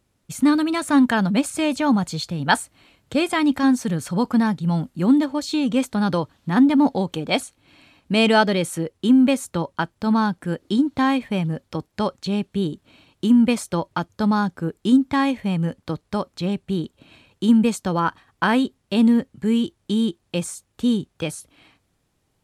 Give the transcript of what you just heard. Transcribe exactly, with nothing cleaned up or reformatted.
リスナーの皆さんからのメッセージをお待ちしています。経済に関する素朴な疑問、呼んでほしいゲストなど何でも OK です。メールアドレス インベスト アットマーク インターエフエム ドット ジェーピー インベスト アットマーク インターエフエム ドット ジェーピー インベストは アイエヌブイイーエスティー です。